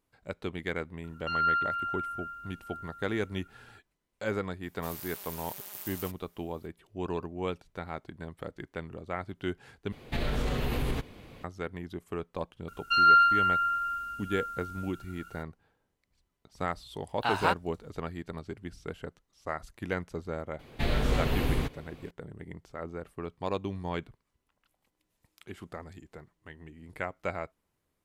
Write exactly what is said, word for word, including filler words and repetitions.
Ettől még eredményben majd meglátjuk, hogy fog, mit fognak elérni. Ezen a héten azért a főbemutató az egy horror volt, tehát hogy nem feltétlenül az átütő, de ezer néző fölött tartani a top tízes filmet. Ugye ez múlt héten százhuszonhatezer volt, ezen a héten azért visszaesett százkilencezerre, tehát jövő héten egyértelmű megint százezer fölött maradunk majd, és utána héten meg még inkább, tehát